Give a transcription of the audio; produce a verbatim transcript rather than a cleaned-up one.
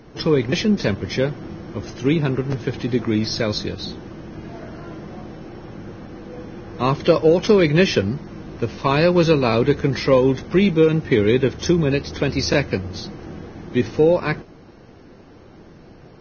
To ignition temperature of three hundred fifty degrees Celsius. After auto-ignition, the fire was allowed a controlled pre-burn period of two minutes twenty seconds before act